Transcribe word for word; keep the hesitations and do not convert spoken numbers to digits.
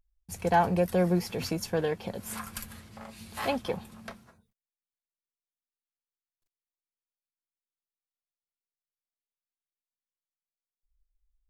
Let's get out and get their booster seats for their kids. Thank you.